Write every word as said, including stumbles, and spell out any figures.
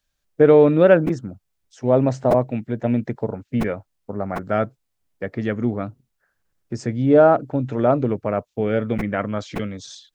Pero no era el mismo. Su alma estaba completamente corrompida por la maldad de aquella bruja que seguía controlándolo para poder dominar naciones.